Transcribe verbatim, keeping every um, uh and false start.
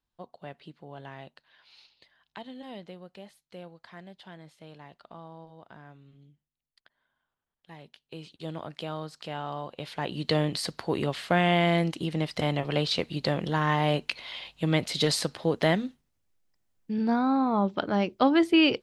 where people were like, I don't know, they were guess they were kind of trying to say like, oh, um, like is you're not a girl's girl if like you don't support your friend, even if they're in a relationship you don't like, you're meant to just support them. No, but like obviously